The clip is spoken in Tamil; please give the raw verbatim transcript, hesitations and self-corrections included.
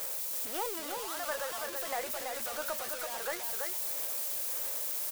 ஏன் இன்னும் மாணவர்கள் வகுப்பில் அடிப்படையில் வகுக்கப்படுகிறார்கள்?